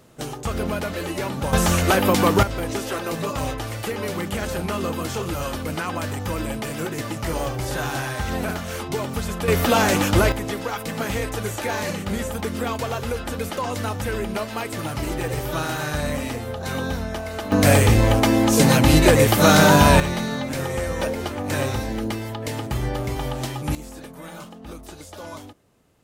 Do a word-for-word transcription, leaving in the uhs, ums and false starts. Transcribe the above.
Talking about a million bucks, life of a rapper just trying to blow up. Came in with cash and all of us show love, but now why they call them, they know they become shy. Bro, pushes stay fly, like a giraffe, keep my head to the sky. Knees to the ground while I look to the stars, now tearing up mics when I mean that they fine. Hey, so I mean that they fine.